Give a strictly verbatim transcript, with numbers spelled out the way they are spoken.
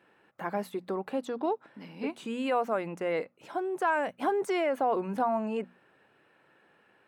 나갈 수 있도록 해주고 네. 뒤이어서 이제 현장 현지에서 음성이